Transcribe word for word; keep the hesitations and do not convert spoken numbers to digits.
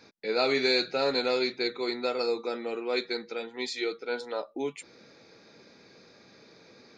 Hedabideetan eragiteko indarra daukan norbaiten transmisio-tresna huts bihurtu da.